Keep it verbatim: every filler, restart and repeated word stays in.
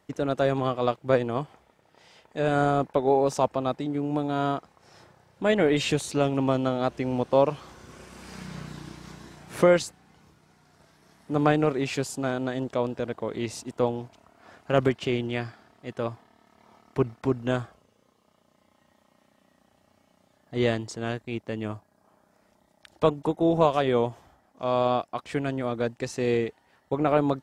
Dito na tayo mga kalakbay, no? Uh, pag-uusapan natin yung mga minor issues lang naman ng ating motor. First na minor issues na na-encounter ko is itong rubber chain niya. Ito, pudpud na. Ayan, sa nakikita nyo. Pag kukuha kayo, uh, aksyonan nyo agad kasi wag na kayo mag